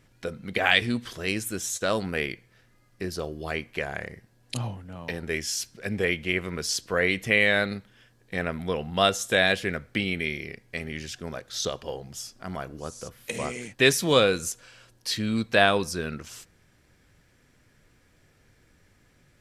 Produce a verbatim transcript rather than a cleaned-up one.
the guy who plays the cellmate is a white guy. Oh no! And they and they gave him a spray tan and a little mustache and a beanie, and he's just going like, "Sup, Holmes?" I'm like, "What the fuck?" Hey. This was two thousand.